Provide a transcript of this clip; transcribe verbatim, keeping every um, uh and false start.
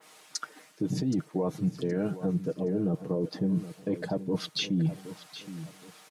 The thief wasn't there and the owner brought him a cup of tea.